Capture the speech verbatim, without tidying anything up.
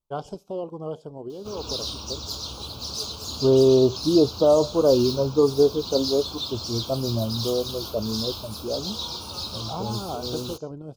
¿Has estado alguna vez en Oviedo o por aquí cerca? Pues sí, he estado por ahí unas dos veces tal vez porque estuve caminando en el Camino de Santiago. Ah, ese es el Entonces, Camino de